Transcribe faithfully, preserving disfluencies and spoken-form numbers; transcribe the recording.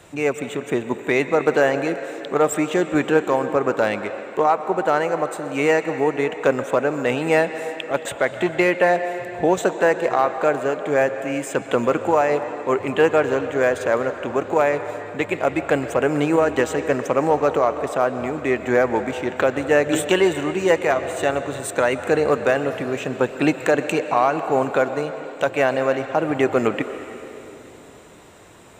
ये official Facebook page पर बताएंगे और ऑफिशियल ट्विटर अकाउंट पर बताएंगे। तो आपको बताने का मकसद ये है कि वो डेट कन्फर्म नहीं है, एक्सपेक्टेड डेट है। हो सकता है कि आपका रिज़ल्ट जो है तीस सितंबर को आए और इंटर का रिज़ल्ट जो है सेवन अक्टूबर को आए, लेकिन अभी कंफर्म नहीं हुआ। जैसे ही कंफर्म होगा तो आपके साथ न्यू डेट जो है वो भी शेयर कर दी जाएगी। उसके लिए ज़रूरी है कि आप इस चैनल को सब्सक्राइब करें और बेल नोटिफिकेशन पर क्लिक करके ऑल को ऑन कर दें ताकि आने वाली हर वीडियो का नोटिफिकेशन